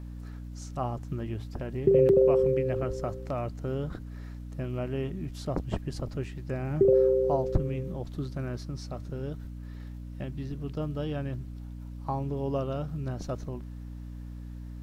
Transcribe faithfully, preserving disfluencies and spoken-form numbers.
saatında göstərir. İndi baxın bir nəfər satdı artıq. Deməli üç yüz altmış bir Satoshi'dən altı min otuz dənəsini satıb. Yəni bizi buradan da yəni anlıq olaraq nə satıldı?